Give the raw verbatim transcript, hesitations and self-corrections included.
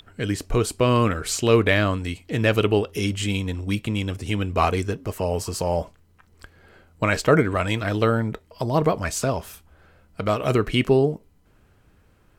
at least postpone or slow down the inevitable aging and weakening of the human body that befalls us all. When I started running, I learned a lot about myself, about other people,